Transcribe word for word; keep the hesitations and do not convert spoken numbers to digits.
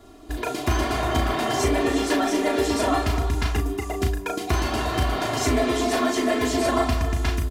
现在流行什么？现在流行什么？现在流行什么？